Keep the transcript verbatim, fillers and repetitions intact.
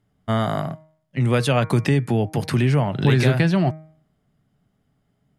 un, une voiture à côté pour, pour tous les jours. Pour les, les gars, occasions.